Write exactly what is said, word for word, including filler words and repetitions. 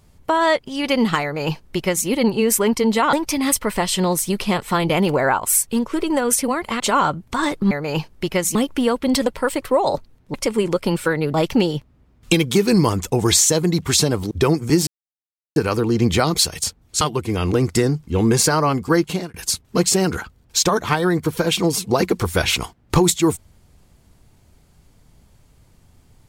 But you didn't hire me because you didn't use LinkedIn Jobs. LinkedIn has professionals you can't find anywhere else, including those who aren't at job, but hire me because you might be open to the perfect role. Actively looking for a new like me. In a given month, over seventy percent of don't visit other leading job sites. Start looking on LinkedIn, you'll miss out on great candidates like Sandra. Start hiring professionals like a professional. Post your